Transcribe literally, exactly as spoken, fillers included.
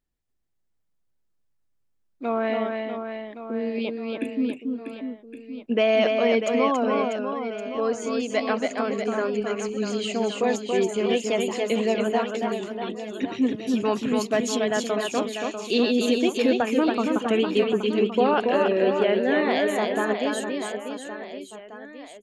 Ouais, ouais, oui, oui, oui, oui, oui. Ben, honnêtement, euh, moi aussi, ben, en fait, quand je vais dans des expositions ou quoi, c'est c'est vrai qu'il y a certaines œuvres d'art qui, qui vont plus m'attirer l'attention. Et, et c'est vrai que, par exemple, quand je partais avec des copines ou quoi, euh, il y en a, elles s'attardaient sur